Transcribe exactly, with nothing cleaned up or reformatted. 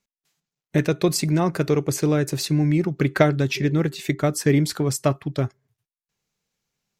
Это тот сигнал, который посылается всему миру при каждой очередной ратификации Римского статута.